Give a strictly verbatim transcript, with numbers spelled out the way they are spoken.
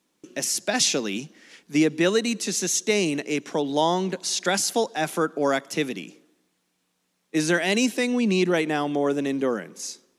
especially the ability to sustain a prolonged, stressful effort or activity. Is there anything we need right now more than endurance?